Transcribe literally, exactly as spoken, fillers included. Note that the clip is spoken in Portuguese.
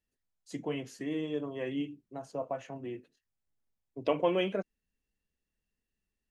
se conheceram e aí nasceu a paixão deles. Então, quando entra